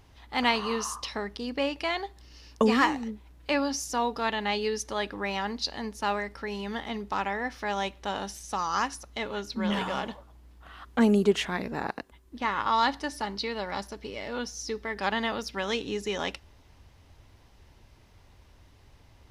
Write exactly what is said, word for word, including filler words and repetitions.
and I used turkey bacon. Ooh. Yeah, it was so good. And I used like ranch and sour cream and butter for like the sauce. It was really no. good. I need to try that. Yeah, I'll have to send you the recipe. It was super good and it was really easy. Like